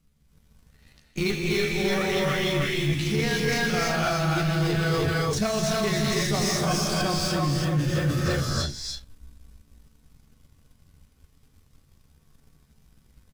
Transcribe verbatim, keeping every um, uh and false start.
If you can't tell kids something different.